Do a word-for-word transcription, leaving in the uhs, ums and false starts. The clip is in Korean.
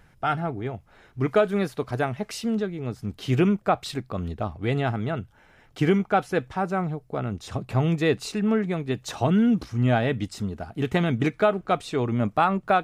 빤하고요. 물가 중에서도 가장 핵심적인 것은 기름값일 겁니다. 왜냐하면 기름값의 파장 효과는 저, 경제, 실물 경제 전 분야에 미칩니다. 이를테면 밀가루 값이 오르면 빵가